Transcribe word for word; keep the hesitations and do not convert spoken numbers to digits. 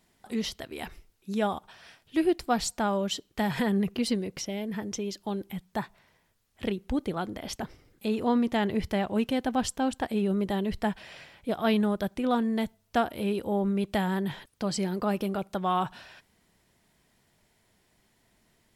ystäviä. Ja lyhyt vastaus tähän kysymykseen hän siis on, että riippuu tilanteesta. Ei ole mitään yhtä ja oikeaa vastausta, ei ole mitään yhtä ja ainoata tilannetta, ei ole mitään tosiaan kaiken kattavaa